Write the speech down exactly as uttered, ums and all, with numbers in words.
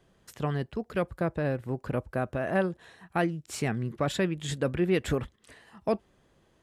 Strony tu kropka p r w kropka p l. Alicja Mikłaszewicz, dobry wieczór. Od